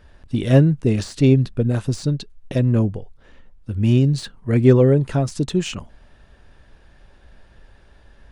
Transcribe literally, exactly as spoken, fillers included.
The end they esteemed beneficent and noble, the means regular and constitutional.